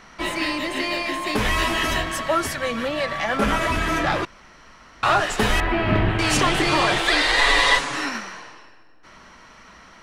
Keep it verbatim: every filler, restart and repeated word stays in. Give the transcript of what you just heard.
See, this is see. It's supposed to be me and Emma. That was us. Start the car.